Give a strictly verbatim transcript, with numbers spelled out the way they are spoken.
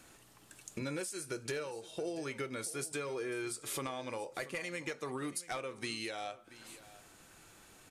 And then this is the dill. Holy goodness, this dill is phenomenal. I can't even get the roots out of the uh,